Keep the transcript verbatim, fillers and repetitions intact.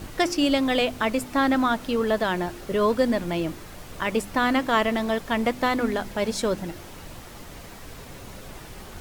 ശീലങ്ങളെ അടിസ്ഥാനമാക്കിയുള്ളതാണ് രോഗനിർണയം, അടിസ്ഥാന കാരണങ്ങൾ കണ്ടെത്താനുള്ള പരിശോധന.